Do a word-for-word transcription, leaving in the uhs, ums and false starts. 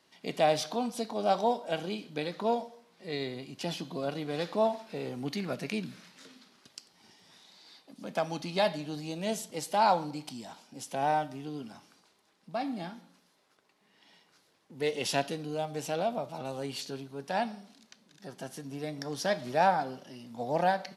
Eta eskontzeko dago herri bereko, itxasuko herri bereko mutil batekin. Eta mutila dirudienez ez da haundikia, ez da diruduna. Baina, esaten dudan bezala, balada historikoetan, gertatzen diren gauzak dira gogorrak